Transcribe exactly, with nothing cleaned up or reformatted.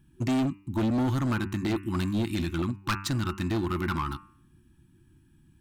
ദീം ഗുൽമോഹർ മരത്തിന്റെ ഉണങ്ങിയ ഇലകളും പച്ച നിറത്തിന്റെ ഉറവിടമാണ്.